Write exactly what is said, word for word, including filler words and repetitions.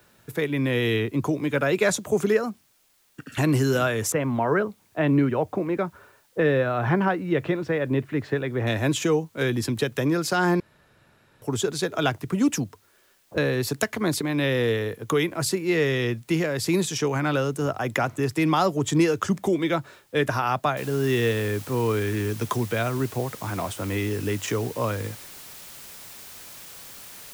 En, en komiker, der ikke er så profileret. Han hedder Sam Morrill, er en New York-komiker, og han har i erkendelse af, at Netflix heller ikke vil have hans show, ligesom Jack Daniels, så har han produceret det selv og lagt det på YouTube. Så der kan man simpelthen gå ind og se det her seneste show, han har lavet, det hedder I Got This. Det er en meget rutineret klubkomiker, der har arbejdet på The Colbert Report, og han har også været med i Late Show, og